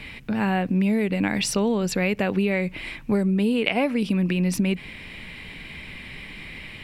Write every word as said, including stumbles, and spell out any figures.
uh, mirrored in our souls, right? That we are, we're made, every human being is made